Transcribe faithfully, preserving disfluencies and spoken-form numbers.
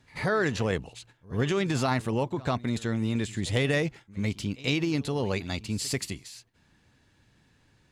Heritage labels, originally designed for local companies during the industry's heyday from eighteen eighty until the late nineteen sixties.